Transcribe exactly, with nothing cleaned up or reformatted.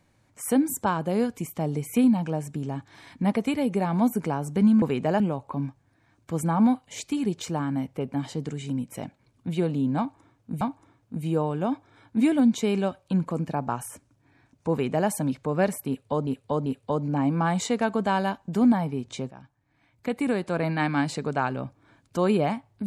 Sem spadajo tista lesena glasbila, na katera igramo z glasbenim povedala lokom. Poznamo štiri člane te naše družinice. Violino, violo, violončelo in kontrabas. Povedala sem jih po vrsti od, od, od najmanjšega godala do največjega. Katero je torej najmanjše godalo? To je